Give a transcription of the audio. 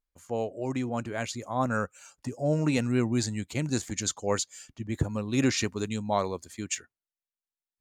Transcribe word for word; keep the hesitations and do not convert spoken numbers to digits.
for, or do you want to actually honor the only and real reason you came to this futures course, to become a leadership with a new model of the future?